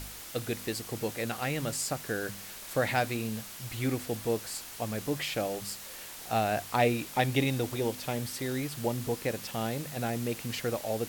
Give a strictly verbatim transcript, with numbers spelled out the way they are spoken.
a good physical book. And I am a sucker for having beautiful books on my bookshelves. Uh, I, I'm getting the Wheel of Time series, one book at a time, and I'm making sure that all the